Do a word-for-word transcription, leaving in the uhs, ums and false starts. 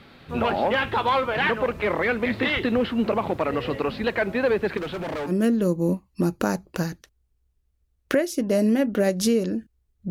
No, se acabó el verano. No, porque realmente sí. Este no es un trabajo para nosotros. Y la cantidad de veces que nos hemos reunido... Me lobo, ma pat pat. President me Brazil,